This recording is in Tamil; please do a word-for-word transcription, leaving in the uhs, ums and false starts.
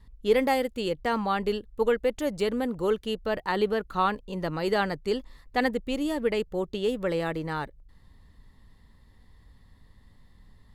இரண்டாயிரத்தி எட்டாம் ஆண்டில், புகழ்பெற்ற ஜெர்மன் கோல்கீப்பர் ஆலிவர் கான் இந்த மைதானத்தில் தனது பிரியாவிடை போட்டியை விளையாடினார்.